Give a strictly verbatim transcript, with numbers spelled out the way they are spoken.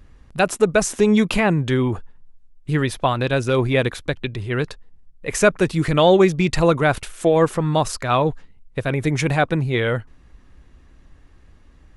"That's the best thing you can do," he responded as though he had expected to hear it, "except that you can always be telegraphed for from Moscow if anything should happen here."